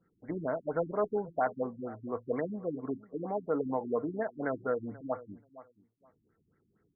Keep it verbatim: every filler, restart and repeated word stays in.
L'orina és el resultat del desglossament del grup hemo de l'hemoglobina en els eritròcits.